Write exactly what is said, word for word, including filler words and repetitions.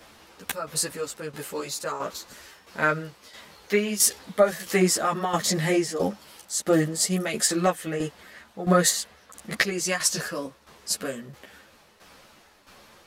the purpose of your spoon before you start. Um, these, both of these are Martin Hazel spoons. He makes a lovely, almost ecclesiastical spoon.